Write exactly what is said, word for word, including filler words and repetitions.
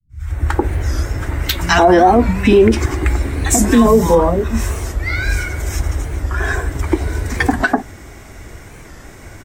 I will build a snowball.